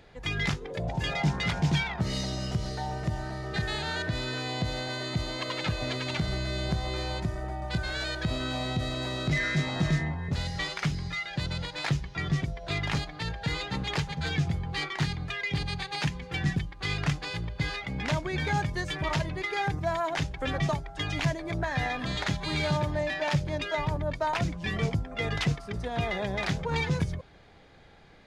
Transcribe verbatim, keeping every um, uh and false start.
From the thought that you had in your mind, we all lay back and thought about it. You know that it took some time. Well,